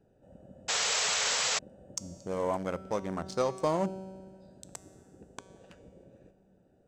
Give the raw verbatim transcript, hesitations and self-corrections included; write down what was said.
So I'm going to plug in my cell phone.